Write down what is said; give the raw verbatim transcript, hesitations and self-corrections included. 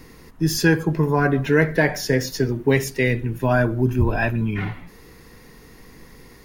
This circle provided direct access to the West End via Woodville Avenue.